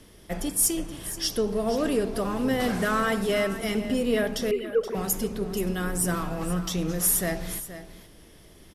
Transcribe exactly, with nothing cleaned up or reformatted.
što govori o tome da je empirija često konstitutivna za ono čime se